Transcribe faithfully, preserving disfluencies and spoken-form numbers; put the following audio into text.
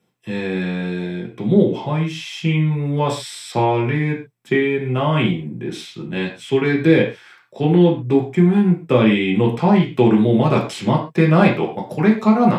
えっと、もう配信はされてないんですね。それで、このドキュメンタリーのタイトルもまだ決まってないと。ま、これから